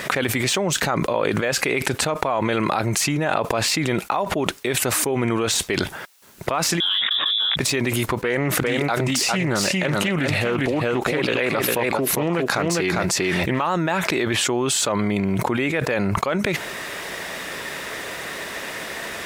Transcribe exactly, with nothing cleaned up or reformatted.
kvalifikationskamp og et vaskeægte topbrag mellem Argentina og Brasilien afbrudt efter få minutters spil. Brasilien betjente gik på banen, fordi banen, argentinerne angiveligt havde brugt lokale regler for coronakarantæne. En meget mærkelig episode, som min kollega Dan Grønbæk